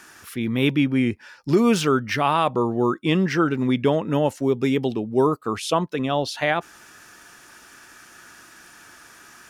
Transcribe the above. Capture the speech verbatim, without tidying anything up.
Maybe we lose our job or we're injured and we don't know if we'll be able to work or something else happens.